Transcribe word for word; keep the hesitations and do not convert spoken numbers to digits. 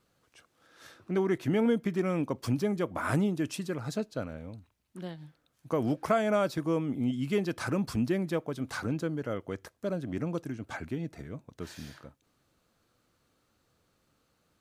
그렇죠. 근데 우리 김영민 피디는 그러니까 분쟁 지역 많이 이제 취재를 하셨잖아요. 네. 그러니까 우크라이나 지금 이게 이제 다른 분쟁 지역과 좀 다른 점이랄까요? 특별한 점 이런 것들이 좀 발견이 돼요? 어떻습니까?